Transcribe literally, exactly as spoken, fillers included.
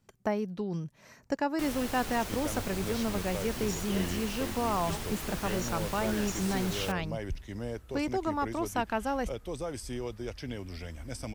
Тайдун. Таковы результаты опроса, проведенного газетой Диндижибао и страховой компанией Наньшань. По итогам опроса оказалось,